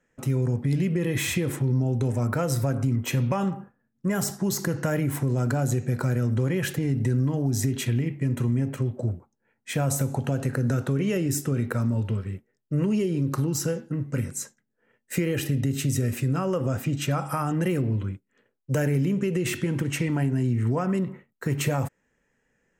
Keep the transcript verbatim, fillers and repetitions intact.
Europei Libere, șeful Moldova Gaz, Vadim Ceban, ne-a spus că tariful la gaze pe care îl dorește e din nou zece lei pentru metrul cub. Și asta cu toate că datoria istorică a Moldovei nu e inclusă în preț. Firește, decizia finală va fi cea a ANRE-ului, dar e limpede și pentru cei mai naivi oameni că cea